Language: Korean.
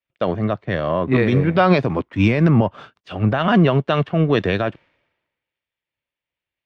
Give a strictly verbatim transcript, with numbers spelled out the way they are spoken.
다고 생각해요. 그 예. 민주당에서 뭐 뒤에는 뭐 정당한 영장 청구에 대해 가지고